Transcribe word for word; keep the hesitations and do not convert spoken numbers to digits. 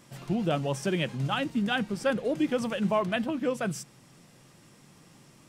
Cooldown was sitting at ninety-nine percent, all because of environmental kills and